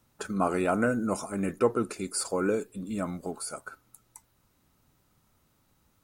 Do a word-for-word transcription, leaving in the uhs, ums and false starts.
Marianne noch eine Doppelkeksrolle in ihrem Rucksack.